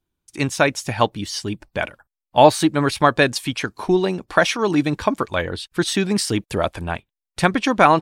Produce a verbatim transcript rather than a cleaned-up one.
insights to help you sleep better. All Sleep Number smart beds feature cooling, pressure-relieving comfort layers for soothing sleep throughout the night. Temperature-balanced